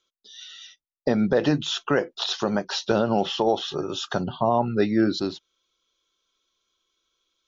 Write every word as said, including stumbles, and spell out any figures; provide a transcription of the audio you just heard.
Embedded scripts from external sources can harm the user's